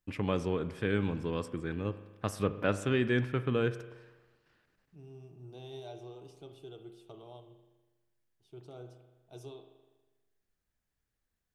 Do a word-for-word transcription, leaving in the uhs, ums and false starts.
schon mal so in Filmen und sowas gesehen hast. Hast du da bessere Ideen für vielleicht? Mm, Nee, also ich glaube, ich wäre da wirklich verloren. Ich würde halt, also